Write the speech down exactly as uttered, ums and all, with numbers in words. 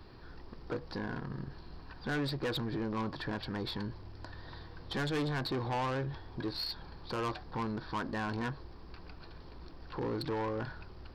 But um, so I just guess I'm just gonna go with the transformation. Transformation not too hard. Just start off pulling the front down here. Pull his door